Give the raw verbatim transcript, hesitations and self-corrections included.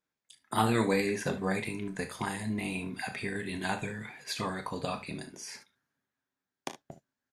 Other ways of writing the clan name appeared in other historical documents.